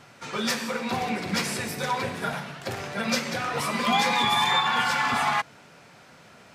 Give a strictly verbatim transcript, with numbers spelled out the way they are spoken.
But live for the moment, makes sense, don't it? Now make dollars, I'm